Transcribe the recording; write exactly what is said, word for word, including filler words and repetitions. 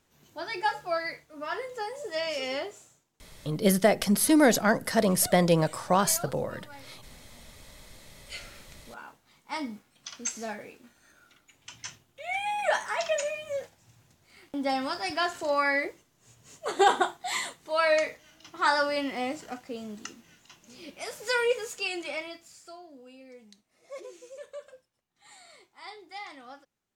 What I got for Valentine's Day is... is that consumers aren't cutting spending across the board. Wow. And sorry. I can read it. And then what I got for for Halloween is a candy. It's Doritos candy and it's so weird. And then what